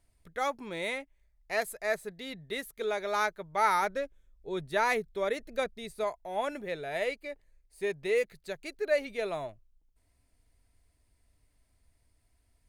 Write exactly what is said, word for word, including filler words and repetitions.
लैपटॉपमे SSD. Disc लगलाक बाद ओ जाहि त्वरित गतिसँ ऑन भेलैक से देखि चकित रहि गेलहुँ।